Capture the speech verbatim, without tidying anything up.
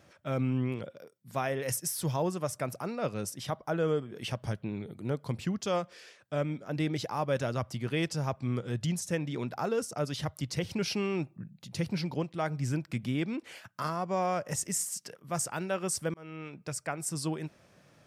ähm, weil es ist zu Hause was ganz anderes. Ich habe alle, ich habe halt einen ne, Computer, ähm, an dem ich arbeite, also habe die Geräte, habe ein äh, Diensthandy und alles. Also ich habe die technischen, die technischen Grundlagen, die sind gegeben, aber es ist was anderes, wenn man das Ganze so in